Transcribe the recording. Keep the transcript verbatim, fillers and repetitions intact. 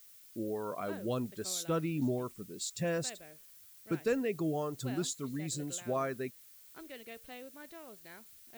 or I oh, wanted to study more for this test. Right. But then they go on to well, list the reasons why they... I'm going to go play with my dolls now.